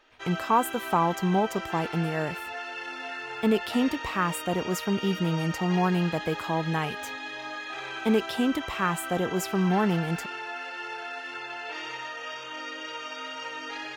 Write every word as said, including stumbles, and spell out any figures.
and caused the fowl to multiply in the earth. And it came to pass that it was from evening until morning that they called night. And it came to pass that it was from morning until